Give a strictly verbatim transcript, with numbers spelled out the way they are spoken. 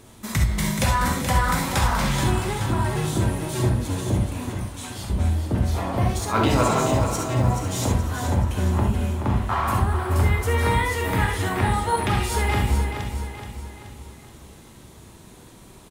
아기 사자, 아기 사자.